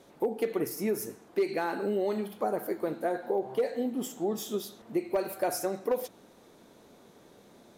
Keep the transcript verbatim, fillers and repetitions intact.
ou que precisa pegar um ônibus para frequentar qualquer um dos cursos de qualificação profissional.